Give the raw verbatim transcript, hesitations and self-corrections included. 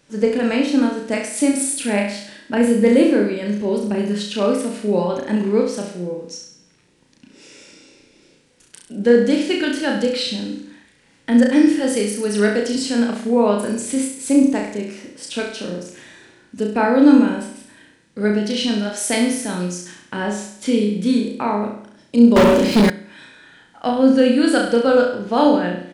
The declamation of the text seems stretched by the delivery imposed by the choice of words and groups of words. The difficulty of diction and the emphasis with repetition of words and syntactic structures, the paronomous repetition of same sounds as T, D, R in bold here, or the use of double vowel